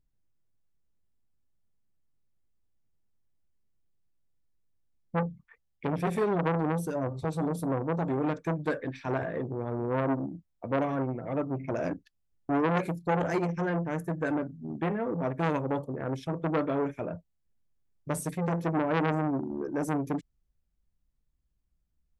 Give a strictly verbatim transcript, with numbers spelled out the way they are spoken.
كان في فيلم برضه نفس أو مسلسل نفس اللخبطة، بيقول لك تبدأ الحلقة يعني هو عبارة عن عدد من الحلقات، ويقول لك اختار أي حلقة أنت عايز تبدأ ما بينها وبعد كده لخبطهم، يعني مش شرط تبدأ بأول حلقة، بس في ترتيب معين لازم لازم تمشي.